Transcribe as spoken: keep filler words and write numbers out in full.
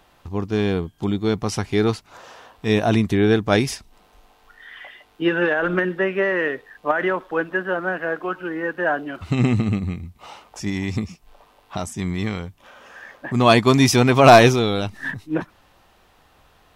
transporte público de pasajeros eh, al interior del país? Y realmente que varios puentes se van a dejar construir este año. Sí, así mismo. No hay condiciones para eso, ¿verdad? No.